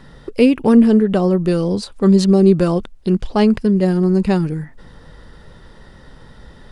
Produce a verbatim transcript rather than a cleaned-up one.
Eight one hundred dollar bills from his money belt and planked them down on the counter.